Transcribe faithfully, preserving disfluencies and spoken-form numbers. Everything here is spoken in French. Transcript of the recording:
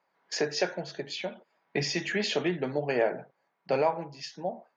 Cette circonscription est située sur l'île de Montréal, dans l'arrondissement